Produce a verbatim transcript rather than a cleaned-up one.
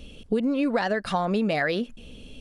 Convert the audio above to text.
Wouldn't you rather call me Mary?